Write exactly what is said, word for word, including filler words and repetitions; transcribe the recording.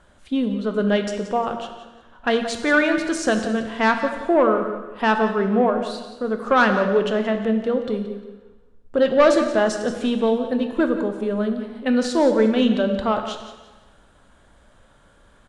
fumes of the night's debauch, I experienced a sentiment half of horror, half of remorse for the crime of which I had been guilty. But it was at best a feeble and equivocal feeling, and the soul remained untouched.